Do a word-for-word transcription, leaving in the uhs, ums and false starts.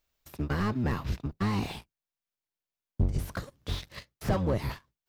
my mouth, my this coach somewhere